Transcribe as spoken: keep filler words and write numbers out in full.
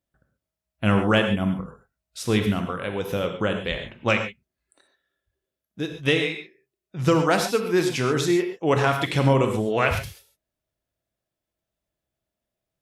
and a red number, sleeve number with a red band. Like, they, the rest of this jersey would have to come out of left